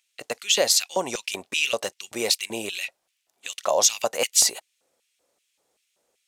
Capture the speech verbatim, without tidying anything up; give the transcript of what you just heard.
että kyseessä on jokin piilotettu viesti niille, jotka osaavat etsiä.